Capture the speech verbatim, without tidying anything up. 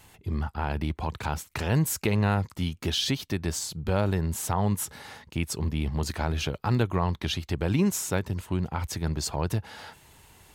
Im A R D-Podcast Grenzgänger, die Geschichte des Berlin Sounds, geht es um die musikalische Underground-Geschichte Berlins seit den frühen achtzigern bis heute.